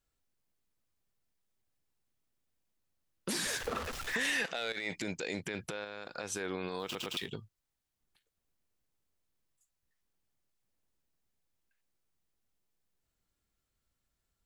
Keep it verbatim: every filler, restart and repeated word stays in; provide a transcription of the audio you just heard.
A ver, intenta, intenta hacer uno chilo.